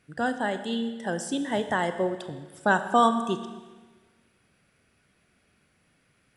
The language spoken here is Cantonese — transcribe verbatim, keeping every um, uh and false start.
唔該，快啲！頭先喺大埔同發坊跌